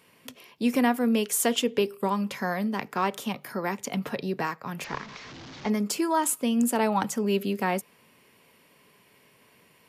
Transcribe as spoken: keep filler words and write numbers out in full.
You can never make such a big wrong turn that God can't correct and put you back on track. And then two last things that I want to leave you guys.